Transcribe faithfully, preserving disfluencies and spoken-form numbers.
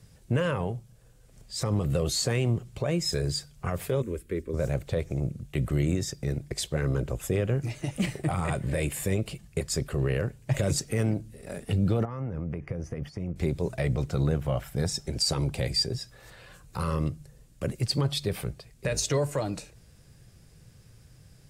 Now, some of those same places are filled with people that have taken degrees in experimental theater. uh, they think it's a career, because in, uh, good on them, because they've seen people able to live off this in some cases. Um, but it's much different. That storefront